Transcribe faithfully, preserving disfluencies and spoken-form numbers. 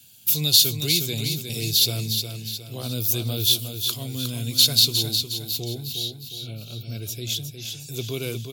Mindfulness of breathing is um, one of the most common and accessible forms uh, of meditation. The Buddha